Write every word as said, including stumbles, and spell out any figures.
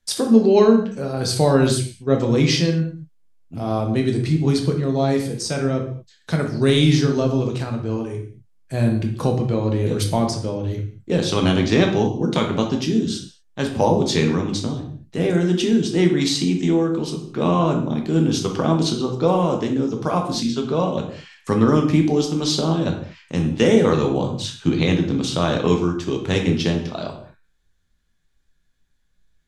It's from the Lord uh, as far as revelation, uh, maybe the people he's put in your life, et cetera, kind of raise your level of accountability and culpability and yeah. responsibility. Yeah, so in that example, we're talking about the Jews. As Paul would say in Romans nine, they are the Jews. They receive the oracles of God. My goodness, the promises of God. They know the prophecies of God from their own people as the Messiah. And they are the ones who handed the Messiah over to a pagan Gentile